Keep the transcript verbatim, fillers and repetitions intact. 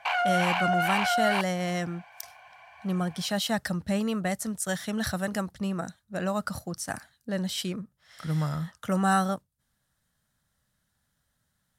במובן של, אני מרגישה שהקמפיינים בעצם צריכים לכוון גם פנימה, ולא רק החוצה, לנשים. כלומר? כלומר,